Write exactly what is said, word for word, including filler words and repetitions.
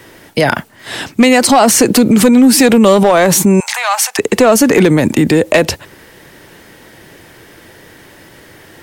Ja. Men jeg tror også, du, for nu siger du noget, hvor jeg sådan, det er også et, det er også et element i det, at